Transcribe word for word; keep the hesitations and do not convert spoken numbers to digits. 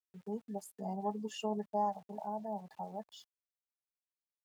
البيت، بس يعني برضه الشغل بتاعي على طول قاعدة ما باتحركش.